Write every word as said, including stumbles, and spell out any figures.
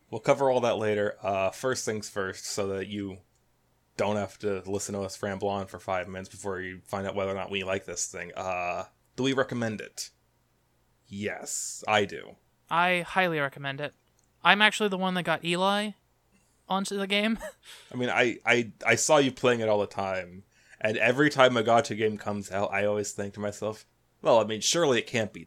we'll cover all that later. Uh, first things first, so that you don't have to listen to us ramble on for five minutes before you find out whether or not we like this thing. Uh, do we recommend it? Yes, I do. I highly recommend it. I'm actually the one that got Eli onto the game. I mean, I, I, I saw you playing it all the time, and every time a gacha game comes out, I always think to myself, well, I mean, surely it can't be